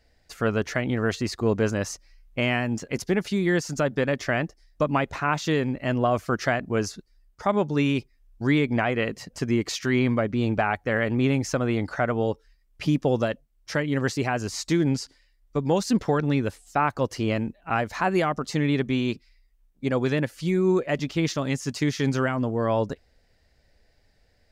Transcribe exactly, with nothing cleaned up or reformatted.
for the Trent University School of Business. And it's been a few years since I've been at Trent, but my passion and love for Trent was probably reignited to the extreme by being back there and meeting some of the incredible people that Trent University has as students, but most importantly, the faculty. And I've had the opportunity to be, you know, within a few educational institutions around the world.